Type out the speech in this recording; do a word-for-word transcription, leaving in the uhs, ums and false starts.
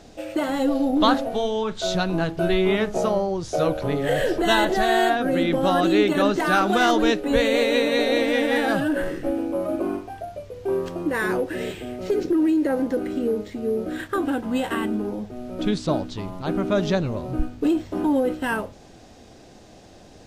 But fortunately it's all so clear that everybody goes down well with beer. Now, since Marine doesn't appeal to you, how about Rear Admiral? Too salty. I prefer General. With or without